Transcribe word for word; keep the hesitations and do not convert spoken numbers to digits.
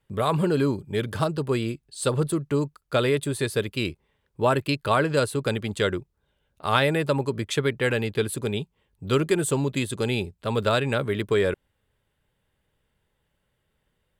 బ్రాహ్మణులు నిర్ఘాంతపోయి సభచుట్టూ కలయచూసేసరికి వారికి కాళిదాసు కనిపించాడు. ఆయనే తమకు భిక్ష పెట్టాడని తెలుసుకుని దొరికిన సొమ్ము తీసుకుని తమ దారిన వెళ్ళిపోయారు.